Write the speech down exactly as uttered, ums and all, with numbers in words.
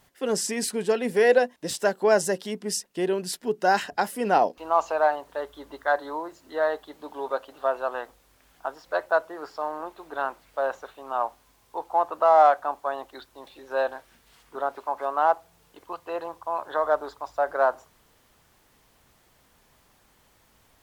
Francisco de Oliveira destacou as equipes que irão disputar a final. A final será entre a equipe de Cariús e a equipe do Globo aqui de Vargem Alegre. As expectativas são muito grandes para essa final, por conta da campanha que os times fizeram durante o campeonato e por terem jogadores consagrados.